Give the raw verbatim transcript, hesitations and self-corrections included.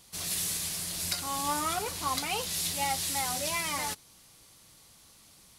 หอมหอมไหม Yes smell yeah